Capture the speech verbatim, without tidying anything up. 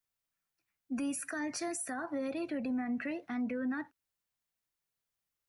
These sculptures are very rudimentary and do not